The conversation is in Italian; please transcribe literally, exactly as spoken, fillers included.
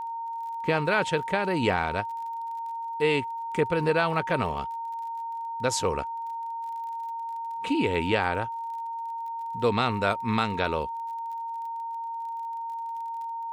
che andrà a cercare Yara e che prenderà una canoa da sola. Chi è Yara? Domanda Mangalò.